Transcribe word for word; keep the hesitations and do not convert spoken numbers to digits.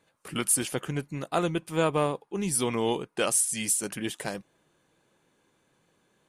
Plötzlich verkündeten alle Mitbewerber unisono, dass dies natürlich kein